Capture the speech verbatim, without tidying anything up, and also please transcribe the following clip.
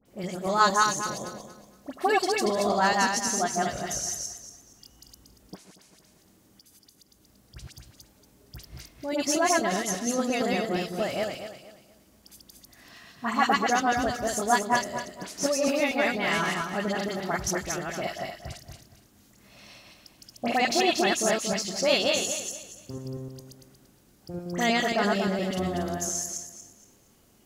is the Velocity tool. The Pointer tool allows you to select notes. When you select notes, you will hear the note being played. I have a drummer clip selected, so what you're hearing right now are the notes in the parts of the drummer kit. If I change my selection to bass, and I click on the individual notes,